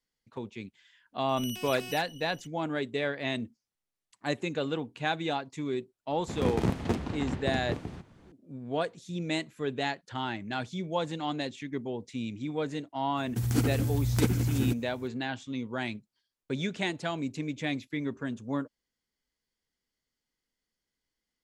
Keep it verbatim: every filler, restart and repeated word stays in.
coaching. Um, but that that's one right there. And I think a little caveat to it also is that what he meant for that time. Now, he wasn't on that Sugar Bowl team. He wasn't on that oh six team that was nationally ranked. But you can't tell me Timmy Chang's fingerprints weren't